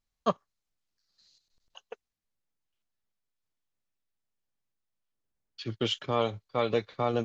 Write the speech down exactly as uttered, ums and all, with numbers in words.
Typisch Karl. Karl der Kahle